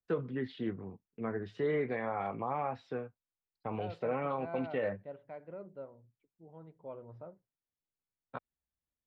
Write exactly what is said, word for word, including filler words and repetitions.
Seu objetivo? Emagrecer, ganhar massa, ficar Não, eu quero monstrão, como que ficar, é? quero ficar grandão, tipo o Ronnie Coleman, sabe?